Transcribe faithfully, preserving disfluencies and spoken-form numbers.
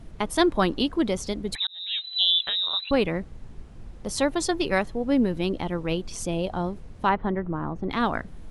At some point equidistant between the equator, the surface of the Earth will be moving at a rate, say, of five hundred miles an hour.